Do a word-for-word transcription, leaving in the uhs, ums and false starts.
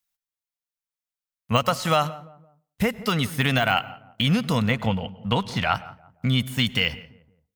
私はペットにするなら犬と猫のどちらについて